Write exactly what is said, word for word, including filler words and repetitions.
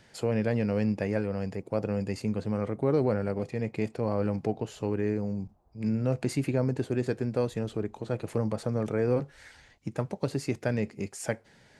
Pasó en el año noventa y algo, noventa y cuatro, noventa y cinco, si mal no recuerdo. Bueno, la cuestión es que esto habla un poco sobre un, no específicamente sobre ese atentado, sino sobre cosas que fueron pasando alrededor. Y tampoco sé si es tan ex- exacto.